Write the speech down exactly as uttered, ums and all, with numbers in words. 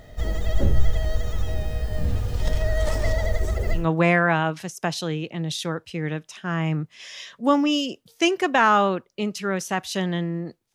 Aware of, especially in a short period of time. When we think about interoception and